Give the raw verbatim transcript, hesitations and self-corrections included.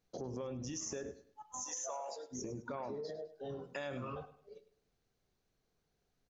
quatre-vingt-dix-sept, six cent cinquante, M.